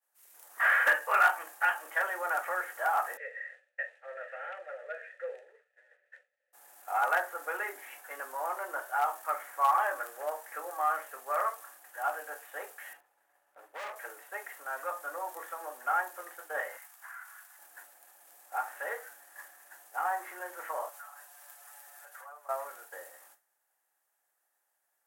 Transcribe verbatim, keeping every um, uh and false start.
Well, I can, I can tell you when I first started. On a farm when I left school. I left the village in the morning at half past five and walked two miles to work. Started at six and worked till six, and I got the noble sum of ninepence a day. That's it. Nine shillings a fortnight. For twelve hours a day.